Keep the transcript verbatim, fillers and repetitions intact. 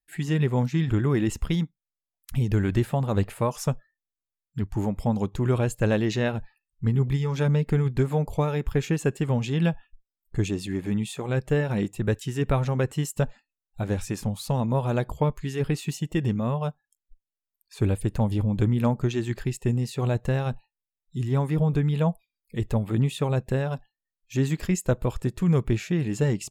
diffuser l'évangile de l'eau et l'esprit et de le défendre avec force. Nous pouvons prendre tout le reste à la légère, mais n'oublions jamais que nous devons croire et prêcher cet évangile, que Jésus est venu sur la terre, a été baptisé par Jean-Baptiste, a versé son sang à mort à la croix puis est ressuscité des morts. Cela fait environ deux mille ans que Jésus-Christ est né sur la terre. Il y a environ deux mille ans, étant venu sur la terre, Jésus-Christ a porté tous nos péchés et les a expiés.